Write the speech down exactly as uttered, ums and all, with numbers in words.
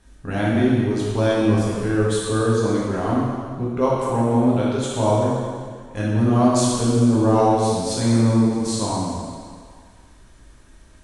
Randy, who was playing with a pair of spurs on the ground, looked up for a moment at his father and went on spinning the rowels and singing a little song.